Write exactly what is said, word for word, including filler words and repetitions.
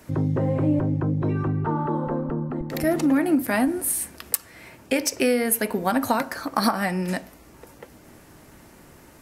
Good morning, friends. It is like one o'clock on